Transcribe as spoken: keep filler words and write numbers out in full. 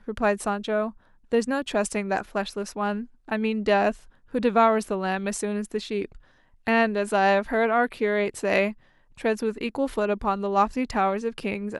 replied Sancho. "There's no trusting that fleshless one, I mean Death, who devours the lamb as soon as the sheep, and, as I have heard our curate say, treads with equal foot upon the lofty towers of kings